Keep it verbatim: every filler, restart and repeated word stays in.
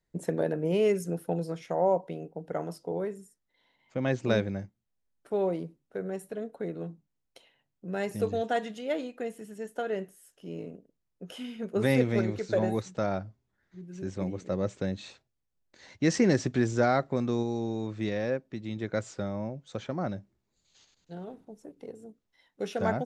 fim de semana mesmo, fomos no shopping comprar umas coisas. Foi mais E leve, né? foi, foi mais tranquilo. Mas estou com Entendi. vontade de ir aí conhecer esses restaurantes que, que você Vem, vem, foi, que vocês vão parece gostar. Vocês vão gostar incríveis. bastante. E assim, né? Se precisar, quando vier pedir indicação, só chamar, né? Não, com certeza. Vou chamar com Tá?